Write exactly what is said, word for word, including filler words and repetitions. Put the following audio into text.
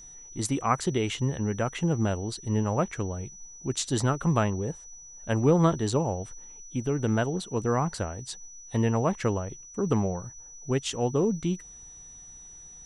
is the oxidation and reduction of metals in an electrolyte which does not combine with, and will not dissolve, either the metals or their oxides, and an electrolyte, furthermore, which, although de